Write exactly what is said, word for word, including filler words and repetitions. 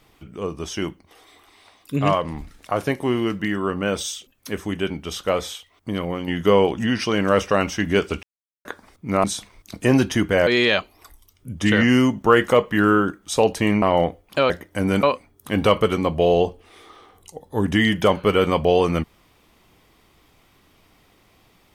uh, the soup. Mm-hmm. Um, I think we would be remiss if we didn't discuss, you know, when you go, usually in restaurants, you get the nuts in the two-pack. Oh, yeah, yeah. Do sure. you break up your saltine now oh, and then oh. and dump it in the bowl? Or do you dump it in the bowl and then...